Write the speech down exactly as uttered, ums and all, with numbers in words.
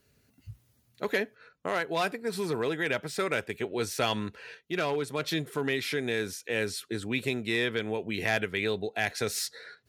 Okay. All right. Well, I think this was a really great episode. I think it was, um, you know, as much information as as as we can give and what we had available access